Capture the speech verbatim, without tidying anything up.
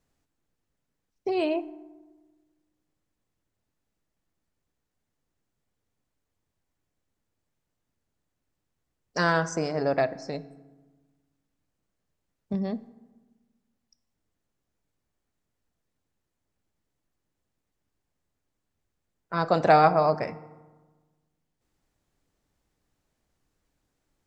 Sí, ah, sí, el horario, sí. Ujú. Ah, con trabajo, ok.